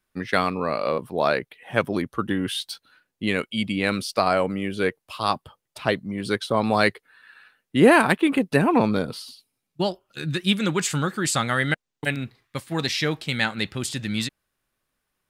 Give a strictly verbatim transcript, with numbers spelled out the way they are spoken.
genre of like heavily produced, you know, E D M style music, pop type music. So I'm like, yeah, I can get down on this. Well, the, even the Witch from Mercury song, I remember when before the show came out and they posted the music